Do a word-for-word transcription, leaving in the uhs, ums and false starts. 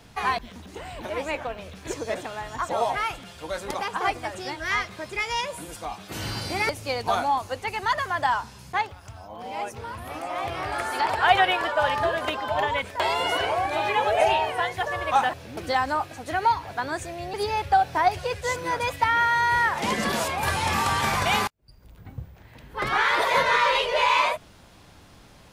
はい。梅子に紹介してもらいましょう。はい。紹介するか。私たちのチームはこちらです。いいですか。ですけれども、ぶっちゃけまだまだ。はい。お願いします。アイドリングとリトルビッグプラネット。こちらもぜひ参加してみてください。こちらのそちらもお楽しみに。クリエイト対決部でした。